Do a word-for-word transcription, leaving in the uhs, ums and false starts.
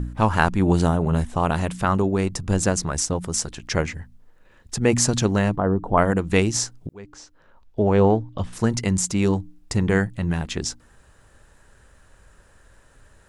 How happy was I when I thought I had found a way to possess myself of such a treasure. To make such a lamp I required a vase, wicks, oil, a flint and steel, tinder, and matches.